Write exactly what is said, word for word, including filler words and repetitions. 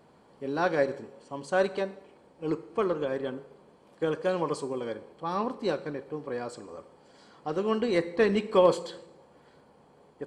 എല്ലാ കാര്യത്തിനും സംസാരിക്കാൻ എളുപ്പമുള്ളൊരു കാര്യമാണ്, കേൾക്കാനും വളരെ സുഖമുള്ള കാര്യം, പ്രാവർത്തിയാക്കാൻ ഏറ്റവും പ്രയാസമുള്ളതാണ്. അതുകൊണ്ട് എറ്റ് എനി കോസ്റ്റ്